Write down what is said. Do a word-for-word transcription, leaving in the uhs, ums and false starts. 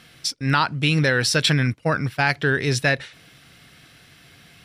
not being there is such an important factor is that